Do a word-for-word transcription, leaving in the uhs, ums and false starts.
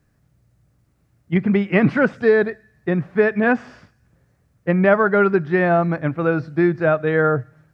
You can be interested in fitness and never go to the gym. And for those dudes out there,